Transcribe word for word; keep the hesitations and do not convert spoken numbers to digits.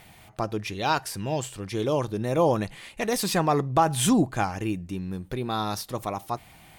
Pado J-Ax, Mostro, J-Lord, Nerone, e adesso siamo al Bazooka Riddim. Prima strofa l'ha fatta